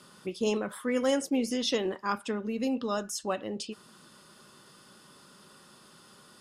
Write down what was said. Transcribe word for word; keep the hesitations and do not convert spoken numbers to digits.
He became a freelance musician after leaving Blood, Sweat and Tears.